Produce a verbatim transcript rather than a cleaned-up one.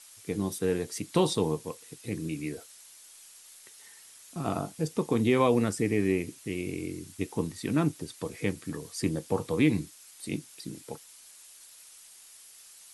que no ser exitoso en mi vida. Uh, esto conlleva una serie de, de, de condicionantes. Por ejemplo, si me porto bien, ¿sí? Si me porto